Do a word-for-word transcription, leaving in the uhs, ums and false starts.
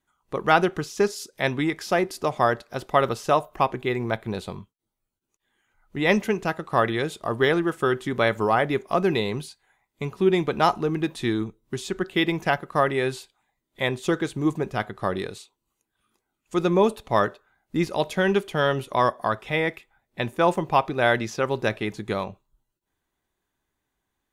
but rather persists and re-excites the heart as part of a self-propagating mechanism. Reentrant tachycardias are rarely referred to by a variety of other names, including but not limited to reciprocating tachycardias and circus movement tachycardias. For the most part, these alternative terms are archaic and fell from popularity several decades ago.